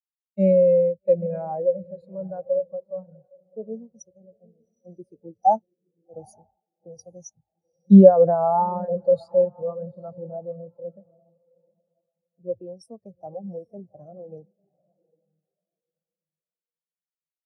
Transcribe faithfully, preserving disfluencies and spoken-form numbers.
eh, terminará de ejercer su mandato de cuatro años. Yo pienso que sí tiene que con dificultad, pero sí, pienso que sí. Y habrá entonces nuevamente una primaria en el P N P. Yo pienso que estamos muy temprano en el